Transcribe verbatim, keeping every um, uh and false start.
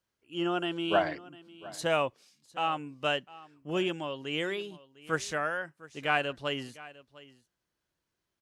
You know what I mean? Right. You know what I mean? Right. So, um, but William O'Leary, for sure, the guy that plays